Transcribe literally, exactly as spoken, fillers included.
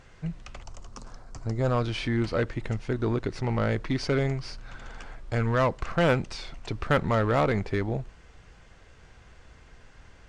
Again, I'll just use ipconfig to look at some of my I P settings, and route print to print my routing table.